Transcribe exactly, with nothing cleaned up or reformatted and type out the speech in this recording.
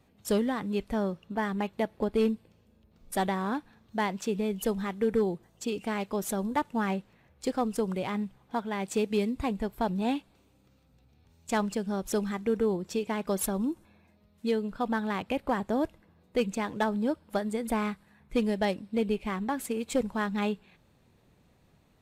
rối loạn nhịp thở và mạch đập của tim. Do đó, bạn chỉ nên dùng hạt đu đủ trị gai cột sống đắp ngoài, chứ không dùng để ăn hoặc là chế biến thành thực phẩm nhé. Trong trường hợp dùng hạt đu đủ trị gai cột sống nhưng không mang lại kết quả tốt, tình trạng đau nhức vẫn diễn ra, thì người bệnh nên đi khám bác sĩ chuyên khoa ngay